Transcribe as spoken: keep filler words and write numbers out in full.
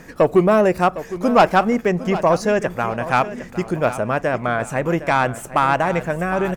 ขอบคุณมากเลยครับคุณวัดครับนี่เป็นกิฟต์วอเชอร์จากเรานะครับที่คุณวัดสามารถจะมาใช้บริการสปาได้ในครั้งหน้าด้วย